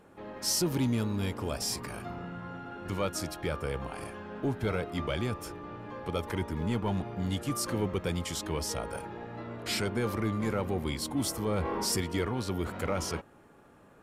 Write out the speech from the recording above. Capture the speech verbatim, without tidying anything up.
Современная классика. двадцать пятое мая. Опера и балет под открытым небом Никитского ботанического сада. Шедевры мирового искусства среди розовых красок